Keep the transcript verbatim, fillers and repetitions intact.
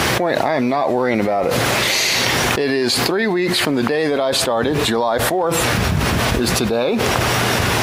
point, I am not worrying about it. It is three weeks from the day that I started. July fourth is today.